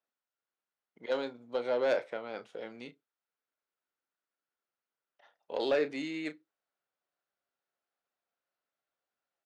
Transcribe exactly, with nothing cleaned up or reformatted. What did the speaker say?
جامد بغباء كمان فاهمني. والله دي